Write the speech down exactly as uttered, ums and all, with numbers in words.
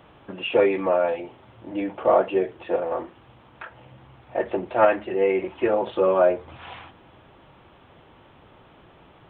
to show you my new project. Um, had some time today to kill, so I